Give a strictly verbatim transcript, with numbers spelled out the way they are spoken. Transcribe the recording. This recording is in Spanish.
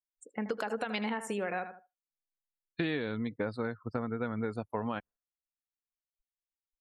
En tu caso también es así, ¿verdad? Sí, en mi caso es justamente también de esa forma.